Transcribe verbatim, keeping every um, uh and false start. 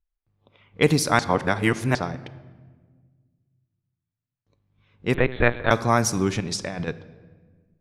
It is called the hydrophobicide. If excess alkaline solution is added,